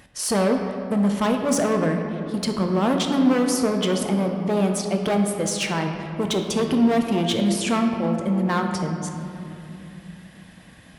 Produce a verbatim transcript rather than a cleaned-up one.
So, when the fight was over, he took a large number of soldiers and advanced against this tribe, which had taken refuge in a stronghold in the mountains.